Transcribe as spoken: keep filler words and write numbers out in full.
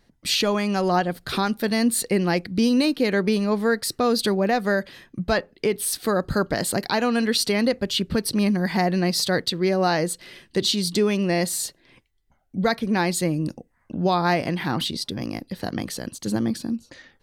showing a lot of confidence in like being naked or being overexposed or whatever, but it's for a purpose. Like, I don't understand it, but she puts me in her head and I start to realize that she's doing this, recognizing why and how she's doing it, if that makes sense. Does that make sense?